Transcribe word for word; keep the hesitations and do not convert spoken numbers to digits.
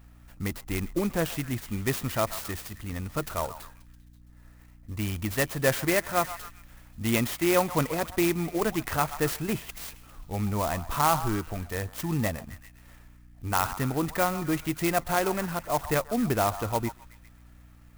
mit den unterschiedlichsten Wissenschaftsdisziplinen vertraut. Die Gesetze der Schwerkraft, die Entstehung von Erdbeben oder die Kraft des Lichts, um nur ein paar Höhepunkte zu nennen. Nach dem Rundgang durch die zehn Abteilungen hat auch der unbedarfte Hobby